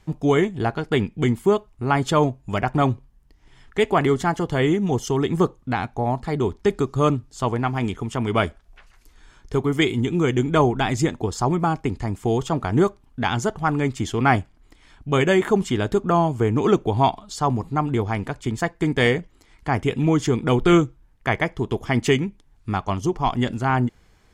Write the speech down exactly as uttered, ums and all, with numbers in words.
cuối là các tỉnh Bình Phước, Lai Châu và Đắk Nông. Kết quả điều tra cho thấy một số lĩnh vực đã có thay đổi tích cực hơn so với năm hai nghìn không trăm mười bảy. Thưa quý vị, những người đứng đầu đại diện của sáu mươi ba tỉnh, thành phố trong cả nước đã rất hoan nghênh chỉ số này. Bởi đây không chỉ là thước đo về nỗ lực của họ sau một năm điều hành các chính sách kinh tế, cải thiện môi trường đầu tư, cải cách thủ tục hành chính, mà còn giúp họ nhận ra